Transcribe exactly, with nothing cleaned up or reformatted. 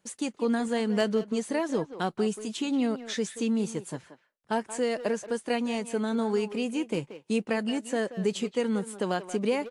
Скидку на займ дадут не сразу, а по истечению шести месяцев. Акция распространяется на новые кредиты и продлится до четырнадцатого октября